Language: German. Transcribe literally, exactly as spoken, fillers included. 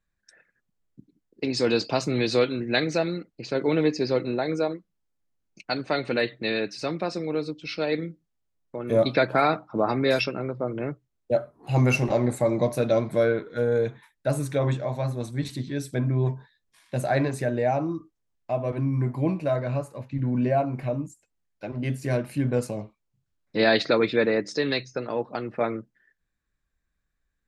Ich sollte es passen. Wir sollten langsam, ich sage ohne Witz, wir sollten langsam anfangen, vielleicht eine Zusammenfassung oder so zu schreiben von Ja, I K K, aber haben wir ja schon angefangen, ne? ja, haben wir schon angefangen, Gott sei Dank, weil äh, das ist, glaube ich, auch was, was wichtig ist, wenn du, das eine ist ja Lernen, aber wenn du eine Grundlage hast, auf die du lernen kannst, dann geht es dir halt viel besser. Ja, ich glaube, ich werde jetzt demnächst dann auch anfangen,